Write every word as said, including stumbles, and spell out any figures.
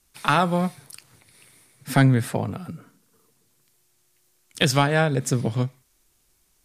Aber fangen wir vorne an. Es war ja letzte Woche